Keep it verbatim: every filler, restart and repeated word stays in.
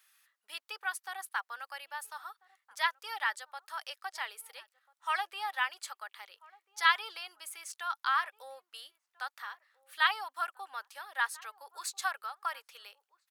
ଭିତ୍ତିପ୍ରସ୍ତର ସ୍ଥାପନ କରିବା ସହ ଜାତୀୟ ରାଜପଥ ଏକଚାଳିଶରେ ହଳଦିଆ ରାଣୀ ଛକଠାରେ ଚାରି ଲେନ୍ ବିଶିଷ୍ଟ ଆର୍ ଓ ବି ତଥା ଫ୍ଲାଏଓଭରକୁ ମଧ୍ୟ ରାଷ୍ଟ୍ରକୁ ଉତ୍ସର୍ଗ କରିଥିଲେ।